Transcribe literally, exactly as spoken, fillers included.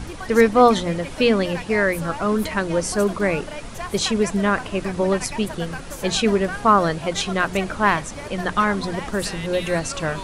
The revulsion of feeling at hearing her own tongue was so great that she was not capable of speaking, and she would have fallen had she not been clasped in the arms of the person who addressed her.